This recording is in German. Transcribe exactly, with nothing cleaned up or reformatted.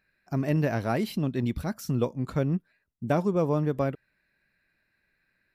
am Ende erreichen und in die Praxen locken können, darüber wollen wir beide